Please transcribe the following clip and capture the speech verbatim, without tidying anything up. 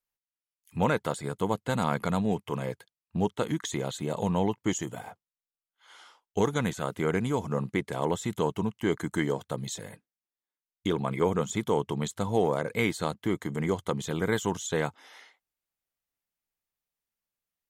Monet asiat ovat tänä aikana muuttuneet, mutta yksi asia on ollut pysyvää. Organisaatioiden johdon pitää olla sitoutunut työkykyjohtamiseen. Ilman johdon sitoutumista H R ei saa työkyvyn johtamiselle resursseja